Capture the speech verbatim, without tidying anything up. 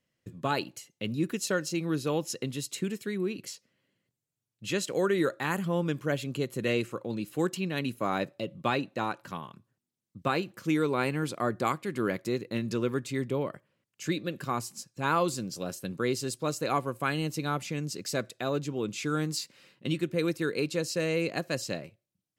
Byte, and you could start seeing results in just two to three weeks. Just order your at-home impression kit today for only fourteen ninety-five at byte dot com. Byte clear liners are doctor-directed and delivered to your door. Treatment costs thousands less than braces, plus they offer financing options, accept eligible insurance, and you could pay with your H S A, F S A.